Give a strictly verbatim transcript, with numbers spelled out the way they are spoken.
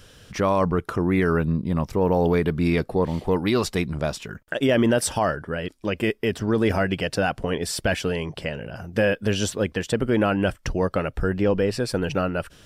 job or career and, you know, throw it all away to be a quote unquote real estate investor. Yeah, I mean, that's hard, right? Like it, it's really hard to get to that point, especially in Canada. The, there's just like, there's typically not enough torque on a per deal basis, and there's not enough